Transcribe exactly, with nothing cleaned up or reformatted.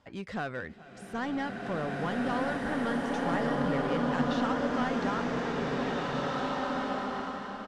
You covered. Sign up for a one dollar per month trial period at Shopify dot com.